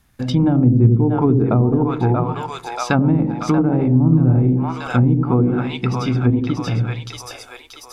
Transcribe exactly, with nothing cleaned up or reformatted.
Latina mezepoko de Eŭropo, same pluraj mondaj kronikoj estis verkitaj.